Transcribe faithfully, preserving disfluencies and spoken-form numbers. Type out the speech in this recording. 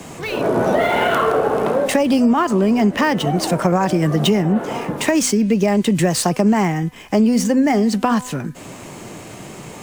Trading modeling and pageants for karate in the gym, Tracy began to dress like a man and use the men's bathroom.